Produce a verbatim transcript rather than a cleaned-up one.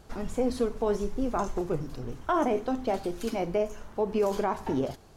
în sensul pozitiv al cuvântului. Are tot ceea ce ține de o biografie.